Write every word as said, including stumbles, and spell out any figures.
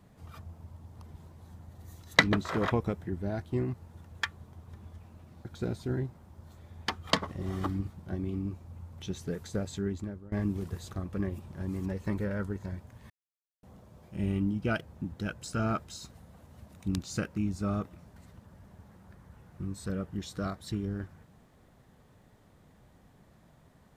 You can still hook up your vacuum accessory, and I mean, just the accessories never end with this company. I mean, they think of everything. And you got depth stops. You can set these up. You can set up your stops here.